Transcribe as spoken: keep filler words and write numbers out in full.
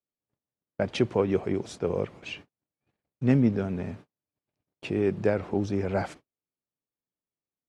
بچه پایه های استوار باشه. نمیدانه که در حوزه رفع